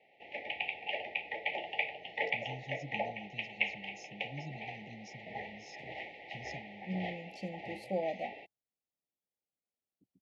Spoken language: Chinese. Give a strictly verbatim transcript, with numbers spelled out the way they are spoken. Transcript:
说日本料理店就是喜欢吃，不过日本料理店的是很难吃，很少人。嗯，挺不错的。